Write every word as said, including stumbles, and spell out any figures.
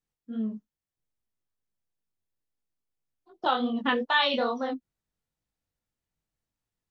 Ừ. Còn hành tây được không em?